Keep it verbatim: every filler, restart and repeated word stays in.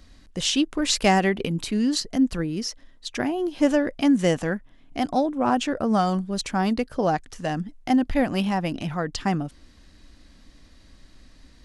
The sheep were scattered in twos and threes, straying hither and thither, and old Roger alone was trying to collect them and apparently having a hard time of it.